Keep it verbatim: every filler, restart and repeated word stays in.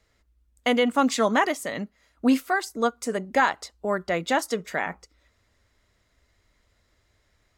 And in functional medicine, we first look to the gut or digestive tract